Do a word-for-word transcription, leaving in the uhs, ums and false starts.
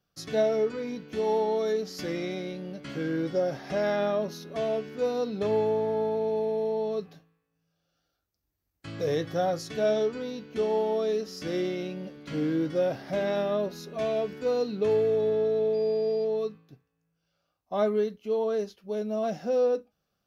Go rejoicing to the house of the Lord. Let us go rejoicing to the house of the Lord. I rejoiced when I heard